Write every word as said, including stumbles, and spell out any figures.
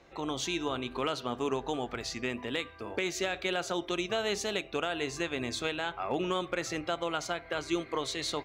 conocido a Nicolás Maduro como presidente electo, pese a que las autoridades electorales de Venezuela aún no han presentado las actas de un proceso